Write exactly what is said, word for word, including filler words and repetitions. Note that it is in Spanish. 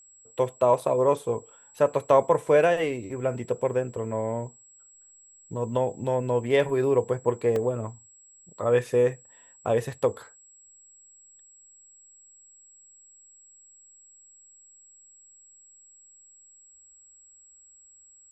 tostado sabroso. O sea, tostado por fuera y, y blandito por dentro, no, no, no, no, no viejo y duro, pues porque, bueno, a veces, a veces toca.